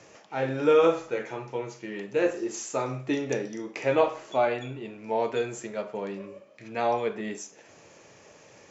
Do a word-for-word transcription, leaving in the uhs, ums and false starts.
I love the kampung Spirit that is something that you cannot find in modern Singapore in nowadays